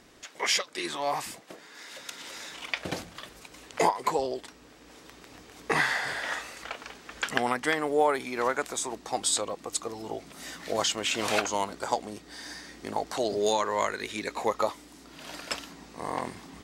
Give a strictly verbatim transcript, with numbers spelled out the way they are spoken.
We'll shut these off. Hot and cold. And when I drain the water heater, I got this little pump set up that's got a little washing machine hose on it to help me, you know, pull the water out of the heater quicker. Um,